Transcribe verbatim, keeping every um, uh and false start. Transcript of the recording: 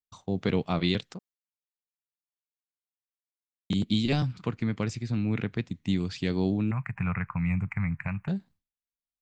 bajo, pero abierto. Y, y ya, porque me parece que son muy repetitivos. Y hago uno que te lo recomiendo, que me encanta,